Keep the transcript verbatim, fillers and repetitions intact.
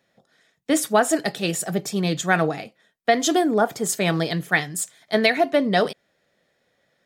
This wasn't a case of a teenage runaway. Benjamin loved his family and friends, and there had been no